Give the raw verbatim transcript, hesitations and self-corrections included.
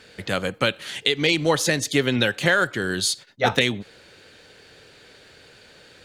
of it, but it made more sense given their characters yeah. that they